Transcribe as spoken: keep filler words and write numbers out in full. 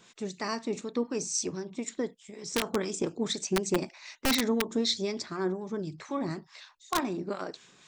就是大家最初都会喜欢最初的角色或者一些故事情节，但是如果追时间长了，如果说你突然换了一个。